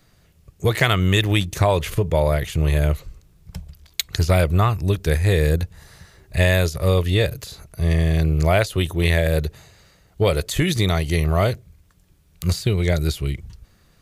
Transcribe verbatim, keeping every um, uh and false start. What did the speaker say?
what kind of midweek college football action we have, because I have not looked ahead as of yet. And last week we had, what, a Tuesday night game, right? Let's see what we got this week.